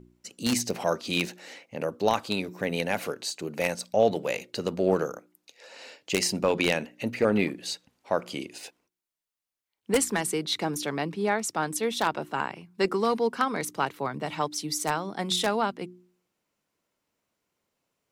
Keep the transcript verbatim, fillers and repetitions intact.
east of Kharkiv and are blocking Ukrainian efforts to advance all the way to the border. Jason Beaubien, N P R News, Kharkiv. This message comes from N P R sponsor Shopify, the global commerce platform that helps you sell and show up